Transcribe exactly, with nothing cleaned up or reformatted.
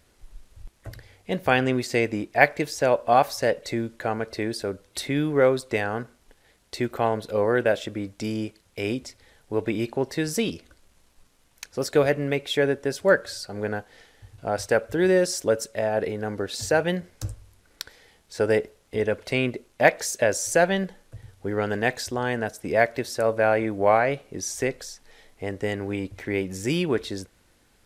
And finally, we say the active cell offset two comma two, so two rows down, two columns over, that should be D eight, will be equal to Z. So let's go ahead and make sure that this works. I'm going to uh, step through this. Let's add a number seven. So that it obtained X as seven. We run the next line, that's the active cell value, Y is six. And then we create Z, which is